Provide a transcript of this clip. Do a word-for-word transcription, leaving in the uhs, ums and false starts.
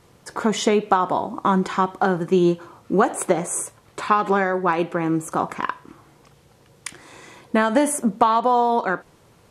crochet bobble on top of the What's This toddler wide brim skull cap. Now this bobble or